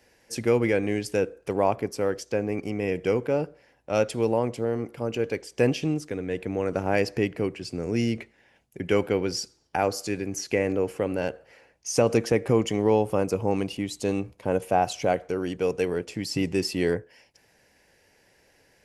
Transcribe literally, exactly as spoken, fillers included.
ago, we got news that the Rockets are extending Ime Udoka uh, to a long-term contract extension. It's going to make him one of the highest-paid coaches in the league. Udoka was ousted in scandal from that Celtics head coaching role, finds a home in Houston, kind of fast-tracked their rebuild. They were a two seed this year.